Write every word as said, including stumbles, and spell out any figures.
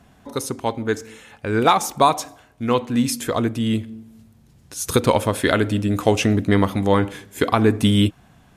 Podcast supporten willst. Last but not least, für alle, die das dritte Offer, für alle, die, die ein Coaching mit mir machen wollen, für alle, die